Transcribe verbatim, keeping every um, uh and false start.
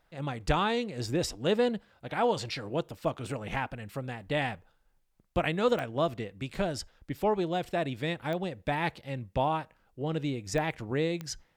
Am I dying? Is this living? Like, I wasn't sure what the fuck was really happening from that dab. But I know that I loved it because before we left that event, I went back and bought one of the exact rigs